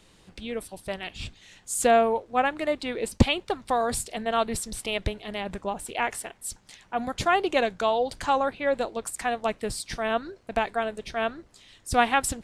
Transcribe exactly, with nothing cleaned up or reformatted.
Beautiful finish. So what I'm going to do is paint them first, and then I'll do some stamping and add the glossy accents. Um, we're trying to get a gold color here that looks kind of like this trim, the background of the trim. So I have some